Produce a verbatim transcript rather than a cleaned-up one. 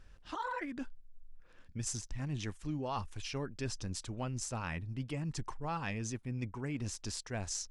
Hide!" Missus Tanager flew off a short distance to one side and began to cry as if in the greatest distress.